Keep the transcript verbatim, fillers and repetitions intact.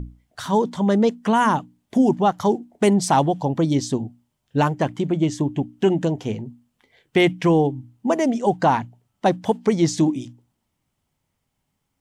เขาทำไมไม่กล้าพูดว่าเขาเป็นสาวกของพระเยซูหลังจากที่พระเยซูถูกตรึงกางเขนเปโตรไม่ได้มีโอกาสไปพบพระเยซูอีก